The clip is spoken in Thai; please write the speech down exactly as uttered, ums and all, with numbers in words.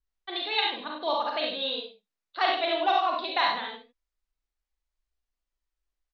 อันนี้ก็ยังเห็นทำตัวปกติดีใครจะไปรู้แล้วว่าเขาคิดแบบนั้น